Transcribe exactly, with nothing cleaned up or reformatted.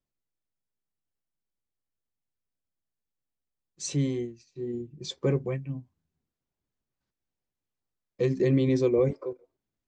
Sí, sí, es súper bueno. El, el mini zoológico.